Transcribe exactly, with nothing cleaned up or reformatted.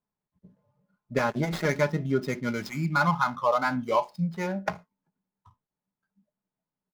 در یک شرکت بیوتکنولوژی من و همکارانم یافتیم که